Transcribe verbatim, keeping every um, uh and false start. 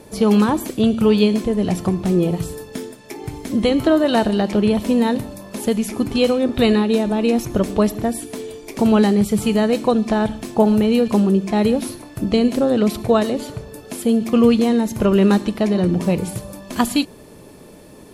más incluyente de las compañeras. Dentro de la relatoría final se discutieron en plenaria varias propuestas como la necesidad de contar con medios comunitarios dentro de los cuales se incluyan las problemáticas de las mujeres, así